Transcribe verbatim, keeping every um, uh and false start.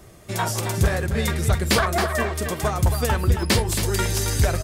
Mad at me, cause I can finally afford to provide my family with groceries. Gotta